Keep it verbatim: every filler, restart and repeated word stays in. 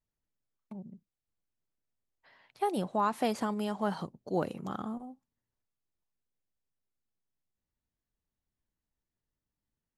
嗯，这样你花费上面会很贵吗？